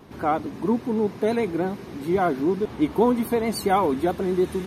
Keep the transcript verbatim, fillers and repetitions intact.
Grupo no Telegram de ajuda e com o diferencial de aprender tudo